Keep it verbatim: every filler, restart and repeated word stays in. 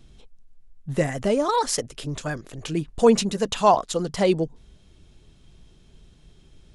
"There they are," said the king triumphantly, pointing to the tarts on the table.